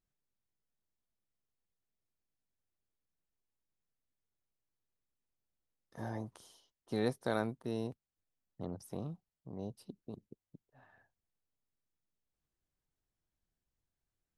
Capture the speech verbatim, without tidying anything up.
Ay, ¿qué, qué restaurante? Ya no sé. Leche.